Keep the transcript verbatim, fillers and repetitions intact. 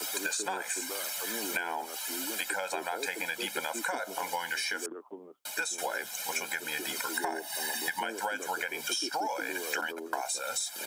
this knife. Now, because I'm not taking a deep enough cut, I'm going to shift this way, which will give me a deeper cut. If my threads were getting destroyed during the process,